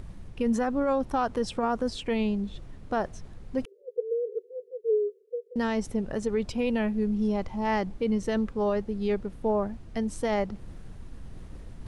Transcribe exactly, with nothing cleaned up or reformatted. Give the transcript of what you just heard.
Genzaburo thought this rather strange, but looking recognized him as a retainer whom he had had in his employ the year before, and said,